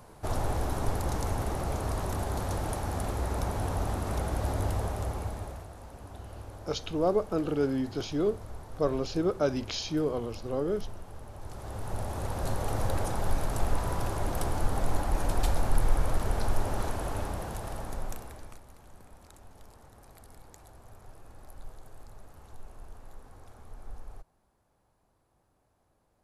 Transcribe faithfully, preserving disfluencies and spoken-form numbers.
Es trobava en rehabilitació per la seva addicció a les drogues